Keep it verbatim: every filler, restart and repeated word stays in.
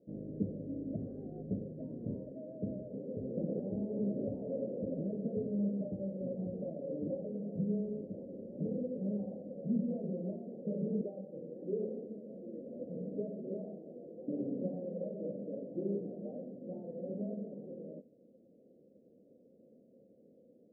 Doing that, right?